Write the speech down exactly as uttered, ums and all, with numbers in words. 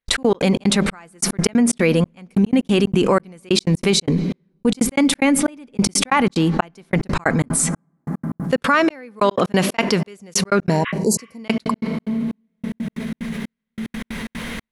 tool in enterprises for demonstrating and communicating the organization's vision, which is then translated into strategy by different departments. The primary role of an effective business roadmap is to connect